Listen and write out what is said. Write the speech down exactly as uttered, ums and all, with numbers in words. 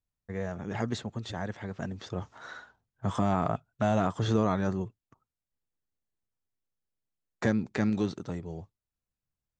حاجة ما بحبش، ما كنتش عارف حاجة في انمي بصراحة. أخ... لا لا، اخش ادور عليه على طول. كام كام جزء طيب هو؟